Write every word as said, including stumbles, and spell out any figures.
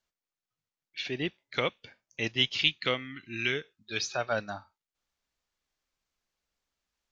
Philip Cope est décrit comme le de Savannah.